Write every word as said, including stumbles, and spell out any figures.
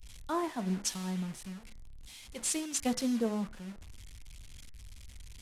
I haven't time, I think. It seems getting darker.